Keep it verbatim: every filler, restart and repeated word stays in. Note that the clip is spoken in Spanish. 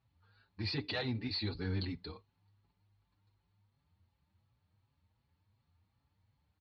Dice que hay indicios de delito.